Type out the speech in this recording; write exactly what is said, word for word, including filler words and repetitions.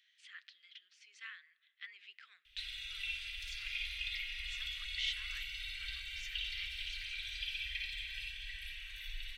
sat little Suzanne and the Vicomte, both silent, somewhat shy among so many strangers.